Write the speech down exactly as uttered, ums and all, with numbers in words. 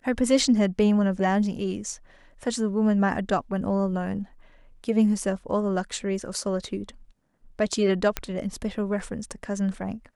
Her position had been one of lounging ease, such as a woman might adopt when all alone, giving herself all the luxuries of solitude. But she had adopted it in special reference to Cousin Frank,